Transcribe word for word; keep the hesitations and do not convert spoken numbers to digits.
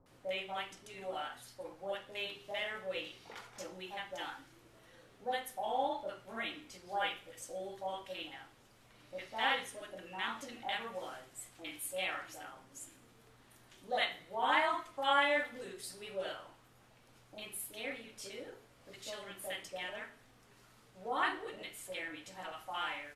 they'd like to do to us for what they better wait till we have done. Let's all but bring to life this old volcano, if that is what the mountain ever was, and scare ourselves. Let wildfire loose we will. And scare you too? The children said together. Why wouldn't it scare me to have a fire